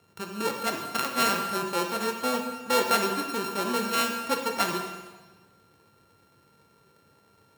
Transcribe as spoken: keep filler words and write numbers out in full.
thuộc bộ phận các ngành thành phố Pleiku, đội quản lý thị trường số mười hai thuộc cục quản lý